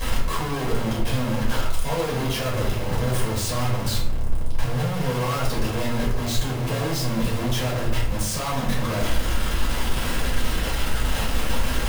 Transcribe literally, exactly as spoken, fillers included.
cruel and determined, followed each other in awful silence. And when we arrived at the end, we stood gazing at each other in silent regret.